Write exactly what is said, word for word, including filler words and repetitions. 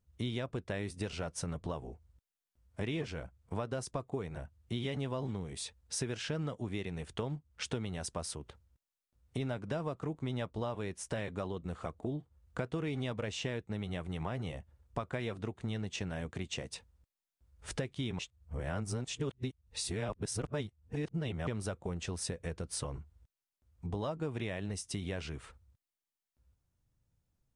и я пытаюсь держаться на плаву. Реже, вода спокойна, и я не волнуюсь, совершенно уверенный в том, что меня спасут. Иногда вокруг меня плавает стая голодных акул, которые не обращают на меня внимания, пока я вдруг не начинаю кричать. В такие чем закончился этот сон. Благо в реальности я жив.